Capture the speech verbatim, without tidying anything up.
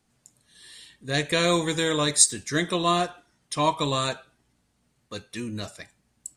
That guy over there likes to drink a lot, talk a lot, but do nothing.